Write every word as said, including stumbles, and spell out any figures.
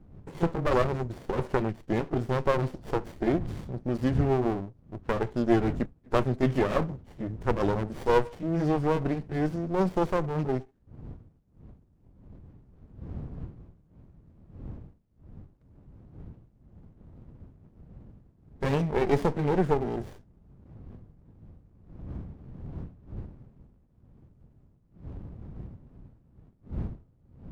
já trabalharam no Ubisoft há muito tempo, eles não estavam satisfeitos, inclusive o, o cara que liderou a equipe estava entediado, que trabalhou no Ubisoft, e resolveu abrir a empresa e lançou essa banda aí. Tem, esse é o primeiro jogo deles.